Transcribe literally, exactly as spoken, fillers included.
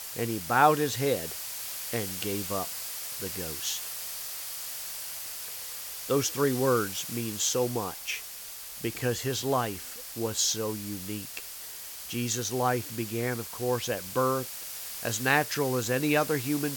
and he bowed his head and gave up the ghost. Those three words mean so much because his life was so unique. Jesus' life began, of course, at birth, as natural as any other human